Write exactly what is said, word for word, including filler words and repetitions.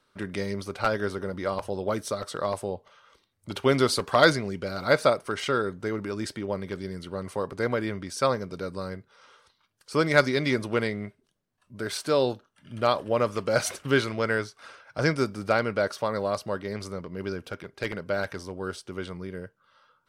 games. The Tigers are going to be awful. The White Sox are awful. The Twins are surprisingly bad. I thought for sure they would be at least be one to give the Indians a run for it, but they might even be selling at the deadline. So then you have the Indians winning. They're still not one of the best division winners. I think that the Diamondbacks finally lost more games than them, but maybe they've took it, taken it back as the worst division leader.